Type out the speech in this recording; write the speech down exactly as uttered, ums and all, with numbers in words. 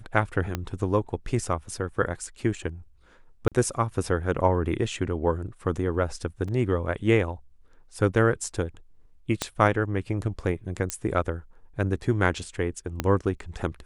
after him to the local peace officer for execution, but this officer had already issued a warrant for the arrest of the Negro at Yale, so there it stood, each fighter making complaint against the other, and the two magistrates in lordly contempt